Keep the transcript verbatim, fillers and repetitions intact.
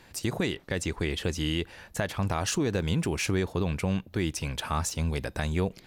集会。该集会涉及在长达数月的民主示威活动中对警察行为的担忧。